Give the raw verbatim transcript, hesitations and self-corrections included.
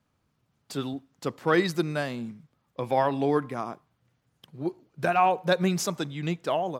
to, to praise the name of our Lord God. That all that means something unique to all of us.